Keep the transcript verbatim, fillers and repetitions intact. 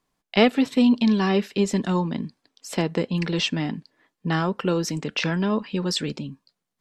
"Everything in life is an omen," said the Englishman, now closing the journal he was reading.